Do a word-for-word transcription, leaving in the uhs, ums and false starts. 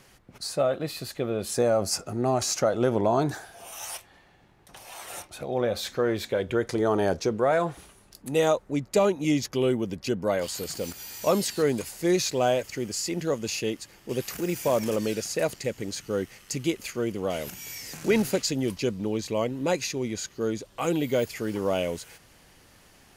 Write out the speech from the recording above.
So let's just give ourselves a nice straight level line. So all our screws go directly on our jib rail. Now, we don't use glue with the jib rail system. I'm screwing the first layer through the centre of the sheets with a twenty-five millimeter self-tapping screw to get through the rail. When fixing your jib noise line, make sure your screws only go through the rails.